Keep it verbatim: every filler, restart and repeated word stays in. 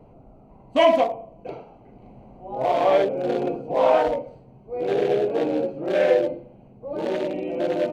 Song song. White is white, red is red, green is